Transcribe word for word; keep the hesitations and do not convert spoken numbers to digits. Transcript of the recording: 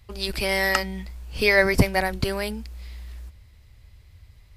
You can hear everything that I'm doing.